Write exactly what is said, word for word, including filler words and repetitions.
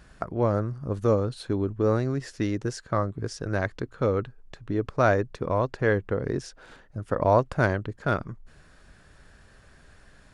one of those who would willingly see this Congress enact a code to be applied to all territories and for all time to come.